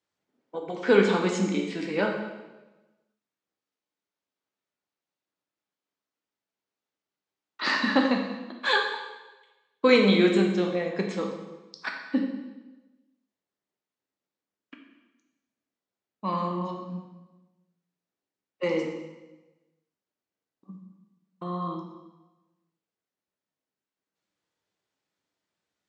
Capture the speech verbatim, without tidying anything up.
어 목표를 잡으신 게 있으세요? 코인이 요즘 좀 예 그쵸. 아. 네. 아.